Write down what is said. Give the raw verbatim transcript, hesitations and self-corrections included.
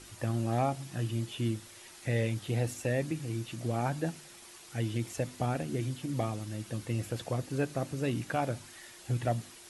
Então lá a gente, é, a gente recebe, a gente guarda, a gente separa e a gente embala, né? Então tem essas quatro etapas aí. Cara, eu, tra